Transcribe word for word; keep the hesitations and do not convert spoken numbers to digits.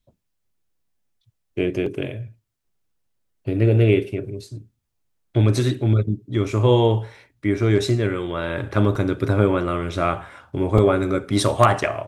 对对对对，那个那个也挺有意思。我们就是我们有时候，比如说有新的人玩，他们可能不太会玩狼人杀，我们会玩那个比手画脚，